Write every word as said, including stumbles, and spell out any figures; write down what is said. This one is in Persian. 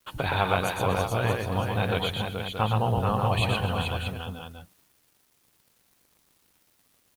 به هوسبازها اعتماد نداشتند، اما اونا عاشق من شدند.